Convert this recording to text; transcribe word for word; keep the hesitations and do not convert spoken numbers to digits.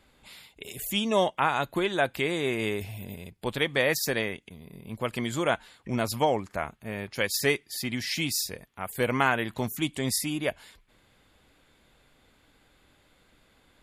fino a quella che potrebbe essere in qualche misura una svolta, eh, cioè se si riuscisse a fermare il conflitto in Siria,